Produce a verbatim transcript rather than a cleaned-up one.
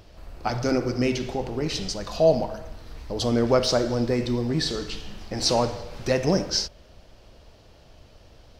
I've done it with major corporations like Hallmark. I was on their website one day doing research and saw dead links.